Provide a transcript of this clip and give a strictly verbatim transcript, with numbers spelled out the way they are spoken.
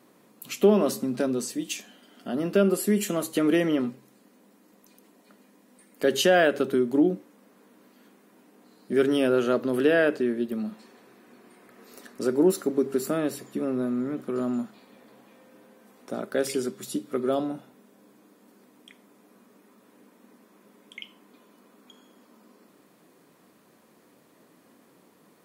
Что у нас Nintendo Switch? А Nintendo Switch у нас тем временем качает эту игру. Вернее, даже обновляет ее, видимо. Загрузка будет представлена с активным на данный момент программы. Так, а если запустить программу?